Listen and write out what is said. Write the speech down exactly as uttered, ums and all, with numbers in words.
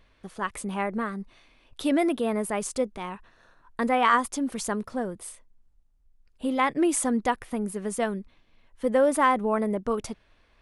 the flaxen-haired man, came in again as I stood there, and I asked him for some clothes. He lent me some duck things of his own, for those I had worn in the boat had